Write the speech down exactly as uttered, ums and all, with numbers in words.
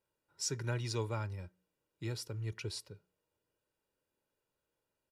Sygnalizowanie: jestem nieczysty.